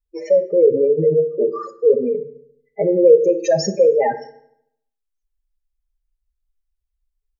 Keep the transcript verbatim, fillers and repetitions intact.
Efo gwenyn yn y cwch gwenyn, yn enwedig dros y gaeaf.